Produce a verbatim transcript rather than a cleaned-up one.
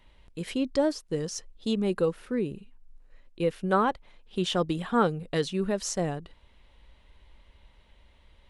If he does this, he may go free. If not, he shall be hung as you have said."